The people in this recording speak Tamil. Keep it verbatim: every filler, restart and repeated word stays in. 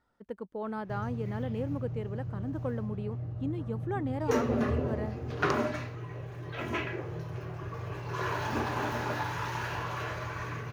இடத்துக்கு போனாதான் என்னால நேர்முக தேர்வுல கலந்து கொள்ள முடியும். இன்னும் எவ்ளோ நேரம் ஆகும் லைன் வர?